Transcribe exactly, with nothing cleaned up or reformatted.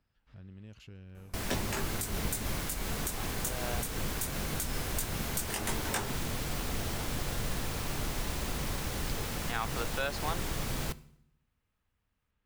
אני מניח ש... Now for the first one.